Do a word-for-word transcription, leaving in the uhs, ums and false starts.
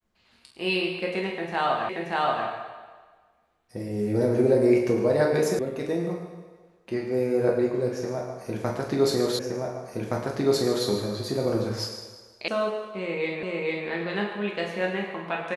¿Y qué tienes pensado ver? ¿Qué tienes pensado ver? Eh, una película que he visto varias veces, igual que tengo, que es de la película que se llama El Fantástico Señor, se llama El Fantástico Señor Sosa, no sé si la conoces. Eso, eh, en algunas publicaciones comparte